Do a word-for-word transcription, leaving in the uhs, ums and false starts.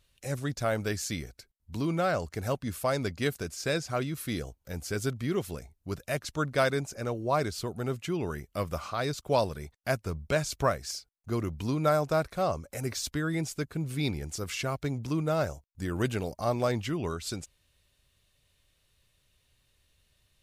every time they see it. Blue Nile can help you find the gift that says how you feel and says it beautifully, with expert guidance and a wide assortment of jewelry of the highest quality at the best price. Go to Blue Nile dot com and experience the convenience of shopping Blue Nile, the original online jeweler since